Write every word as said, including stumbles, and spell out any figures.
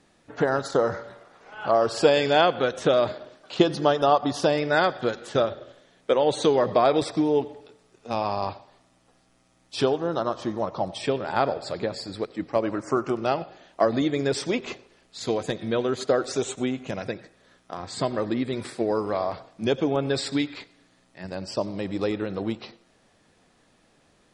Parents are are saying that, but uh, kids might not be saying that. But uh, but also our Bible school uh, children, I'm not sure you want to call them children, adults, I guess is what you probably refer to them now, are leaving this week. So I think Miller starts this week, and I think uh, some are leaving for uh, Nipawin this week, and then some maybe later in the week.